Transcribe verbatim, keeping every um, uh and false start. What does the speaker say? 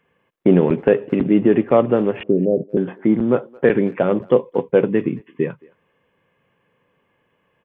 Inoltre, il video ricorda una scena del film "Per incanto o per delizia".